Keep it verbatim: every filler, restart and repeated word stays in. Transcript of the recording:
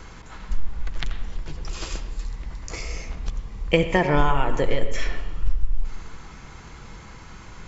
Это радует.